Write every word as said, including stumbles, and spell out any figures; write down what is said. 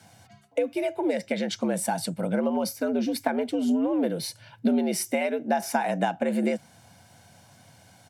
Eu queria que a gente começasse o programa mostrando justamente os números do Ministério da, da Previdência.